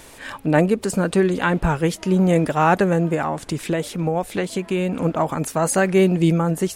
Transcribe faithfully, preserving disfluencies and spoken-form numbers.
Und dann gibt es natürlich ein paar Richtlinien, gerade wenn wir auf die Fläche, Moorfläche gehen und auch ans Wasser gehen, wie man sich